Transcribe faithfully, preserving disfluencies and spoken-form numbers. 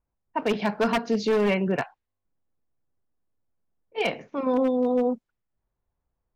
多分ひゃくはちじゅうえんぐらい。で、その、